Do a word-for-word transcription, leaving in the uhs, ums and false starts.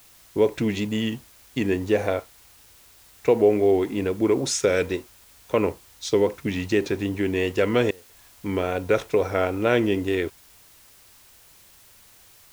waktuji ɗi ina jaha toɓo ngo ina ɓura ustade kono so waktuji jeetati joni e jamma he ma darto ha nange nge